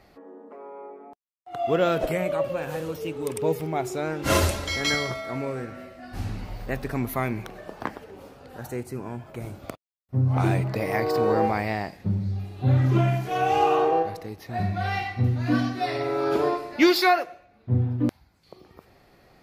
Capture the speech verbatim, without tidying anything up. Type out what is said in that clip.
What up, gang? I'm playing hide and seek with both of my sons. I know I'm over here. They have to come and find me. I stay tuned on gang. Alright, they asked him where am I at. I stay tuned. You shut up!